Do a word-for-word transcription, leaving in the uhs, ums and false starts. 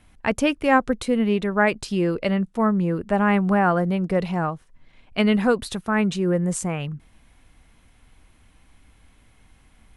I take the opportunity to write to you and inform you that I am well and in good health, and in hopes to find you in the same.